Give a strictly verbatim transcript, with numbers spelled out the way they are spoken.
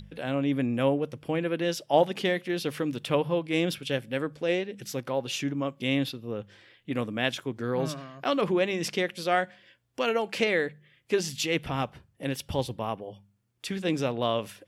I don't even know what the point of it is. All the characters are from the Toho games, which I've never played. It's like all the shoot 'em up games with the, you know, the magical girls. Uh-huh. I don't know who any of these characters are, but I don't care because it's J-pop and it's Puzzle Bobble. Two things I love,